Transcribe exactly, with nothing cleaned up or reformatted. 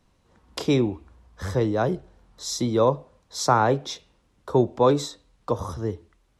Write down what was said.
Cyw, chaeau, suo, saets, cowbois, gochddu.